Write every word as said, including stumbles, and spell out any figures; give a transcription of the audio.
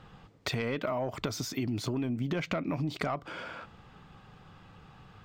auch, dass es eben so einen Widerstand noch nicht gab.